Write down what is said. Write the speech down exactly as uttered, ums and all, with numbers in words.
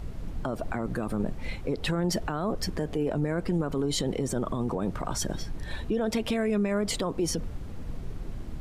of our government. It turns out that the American Revolution is an ongoing process. You don't take care of your marriage, don't be surprised.